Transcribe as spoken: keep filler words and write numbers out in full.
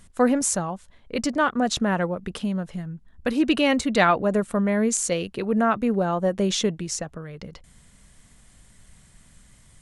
For himself, it did not much matter what became of him, but he began to doubt whether for Mary's sake it would not be well that they should be separated.